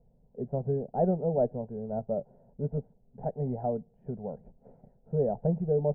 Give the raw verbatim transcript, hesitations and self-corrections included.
it's not doing, I don't know why it's not doing that, but this is technically how it should work. So yeah, thank you very much.